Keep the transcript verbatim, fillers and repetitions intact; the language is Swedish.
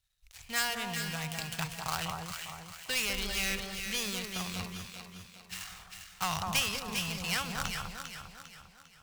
när du nu verkligen klappar, så är det ju, det är ju som, ja, det är ju ingenting annat.